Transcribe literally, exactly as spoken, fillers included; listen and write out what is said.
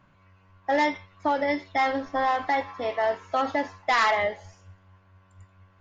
Melatonin levels are affected by social status.